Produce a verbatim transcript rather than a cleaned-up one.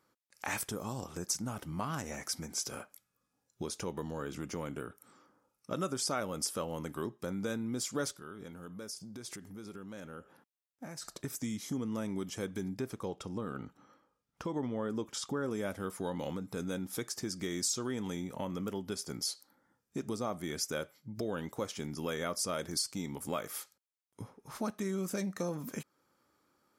"After all, it's not my Axminster," was Tobermory's rejoinder. Another silence fell on the group, and then Miss Resker, in her best district visitor manner, asked if the human language had been difficult to learn. Tobermory looked squarely at her for a moment, and then fixed his gaze serenely on the middle distance. It was obvious that boring questions lay outside his scheme of life. "What do you think of